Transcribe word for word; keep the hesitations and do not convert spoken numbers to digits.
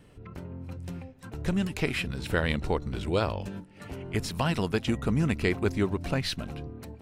Communication is very important as well. It's vital that you communicate with your replacement.